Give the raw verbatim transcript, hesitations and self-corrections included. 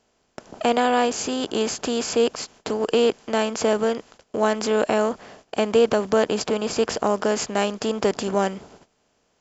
N R I C is T six two eight nine seven one zero L and date of birth is twenty six August nineteen thirty one.